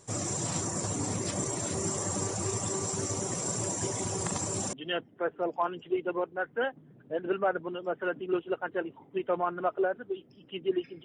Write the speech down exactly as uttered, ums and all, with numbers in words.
Jinoyat protsessual qonunchiligida bor narsa. Endi bilmadim buni masalan tinglovchilar qanchalik huquqiy tomon nima qiladi. Bu ikkinchi yil